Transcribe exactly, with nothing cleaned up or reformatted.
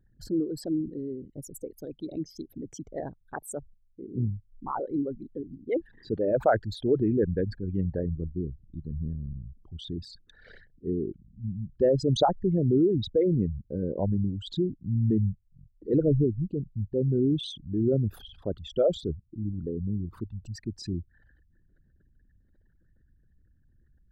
sådan noget, som øh, altså stats- og regeringscheferne tit er ret så øh, mm. meget involveret i. Ikke? Så der er faktisk store dele af den danske regering, der er involveret i den her øh, proces. Øh, der er som sagt det her møde i Spanien øh, om en uges tid, men allerede her i weekenden, der mødes lederne fra de største E U-lande jo, fordi de skal til